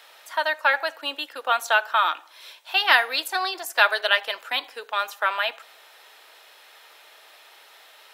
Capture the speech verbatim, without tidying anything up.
It's Heather Clark with Queen Bee Coupons dot com. Hey, I recently discovered that I can print coupons from my